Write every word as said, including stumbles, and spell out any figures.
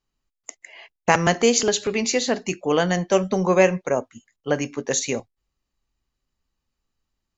Tanmateix, les províncies s'articulen entorn d'un govern propi, la Diputació.